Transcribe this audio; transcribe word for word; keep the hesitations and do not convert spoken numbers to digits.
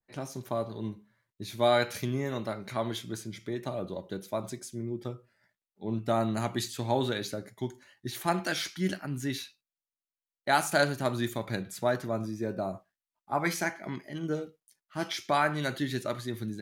Klassenfahrt und ich war trainieren und dann kam ich 'n bisschen später, also ab der zwanzigsten Minute und dann habe ich zu Hause echt halt geguckt. Ich fand das Spiel an sich erste Halbzeit haben sie verpennt, zweite waren sie sehr da. Aber ich sage, am Ende hat Spanien natürlich jetzt abgesehen von dieser